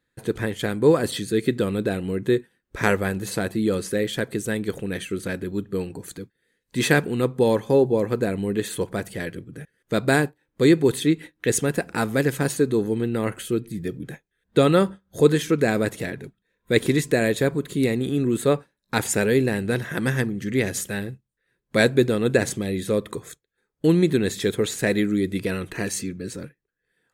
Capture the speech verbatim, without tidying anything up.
پنجشنبه و از چیزایی که دانا در مورد پرونده ساعت یازده شب که زنگ خونش رو زده بود به اون گفته بود. دیشب اونا بارها و بارها در موردش صحبت کرده بودن و بعد با یه بطری قسمت اول فصل دوم نارکس رو دیده بودن. دانا خودش رو دعوت کرده بود و کریس در عجب بود که یعنی این روزها افسرهای لندن همه همینجوری هستن؟ باید به دانا دستمریزاد گفت. اون میدونست چطور سری روی دیگران تاثیر بذاره.